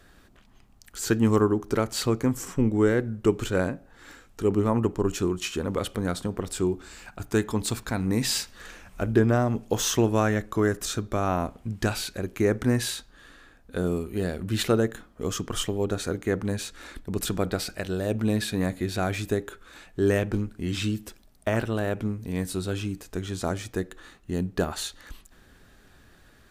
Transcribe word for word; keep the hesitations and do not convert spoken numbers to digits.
středního rodu, která celkem funguje dobře, kterou bych vám doporučil určitě, nebo aspoň já s ním pracuju, a to je koncovka N I S a jde nám o slova, jako je třeba das Ergebnis, je výsledek, jo, super slovo das Ergebnis, nebo třeba das Erlebnis je nějaký zážitek, Leben je žít, Erleben je něco zažít, takže zážitek je das.